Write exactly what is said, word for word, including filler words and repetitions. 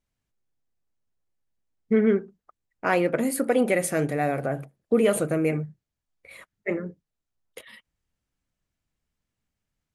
Ujú. Ay, me parece súper interesante, la verdad. Curioso también. Bueno,